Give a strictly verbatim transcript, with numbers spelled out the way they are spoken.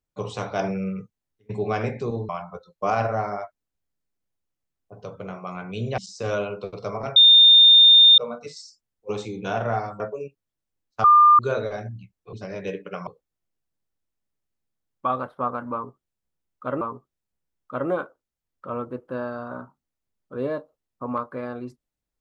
kerusakan lingkungan itu, penambangan batu bara atau penambangan minyak, diesel, terutama kan otomatis polusi udara, walaupun sama juga kan, gitu. Misalnya dari penambang. Sepakat, sepakat bang. Karena bang, karena kalau kita lihat pemakaian listrik